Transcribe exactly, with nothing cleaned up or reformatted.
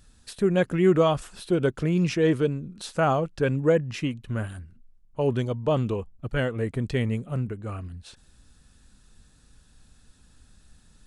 To Nekhludoff stood a clean-shaven, stout, and red-cheeked man, holding a bundle apparently containing undergarments.